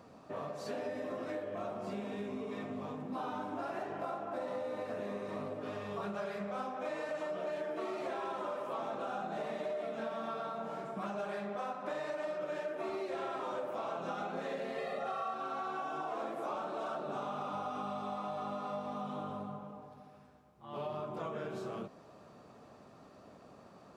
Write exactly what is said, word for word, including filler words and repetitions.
Attraversa